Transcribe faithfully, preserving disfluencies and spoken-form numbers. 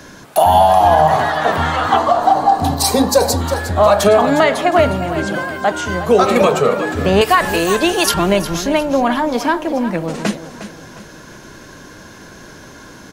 아 진짜 진짜, 진짜. 어, 맞춰요? 정말 최고의 능력이죠. 맞추죠. 그거 어떻게 맞춰요? 내가 내리기 전에 무슨 행동을 하는지 생각해보면 되거든요.